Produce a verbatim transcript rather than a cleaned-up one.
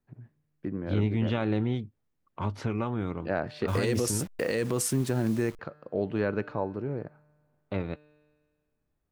Bilmiyorum Yeni bile. güncellemeyi hatırlamıyorum. Ya şey E bas Hangisinde? E basınca hani direkt ka- olduğu yerde kaldırıyor ya. Evet.